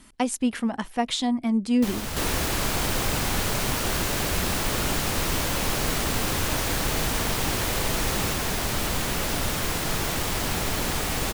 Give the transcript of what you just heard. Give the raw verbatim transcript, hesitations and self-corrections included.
I speak from affection and duty.